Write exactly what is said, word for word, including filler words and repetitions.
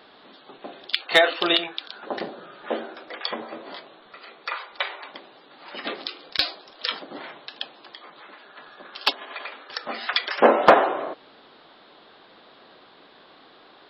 carefully.